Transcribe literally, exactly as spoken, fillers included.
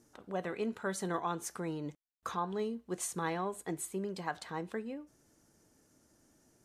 whether in person or on screen, calmly, with smiles, and seeming to have time for you?